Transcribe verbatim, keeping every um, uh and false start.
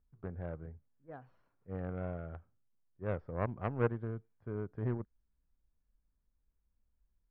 been having. Yes. And uh, yeah, so I'm I'm ready to, to, to hear what.